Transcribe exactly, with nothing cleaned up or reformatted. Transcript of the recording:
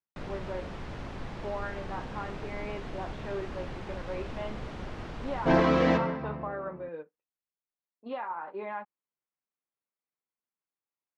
was like born in that time period, so that shows like the generation. Yeah, you're not so far removed. Yeah, you're not